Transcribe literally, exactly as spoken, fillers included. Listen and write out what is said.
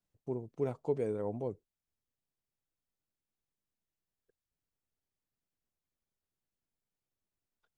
Puro- puras copias de Dragon Ball.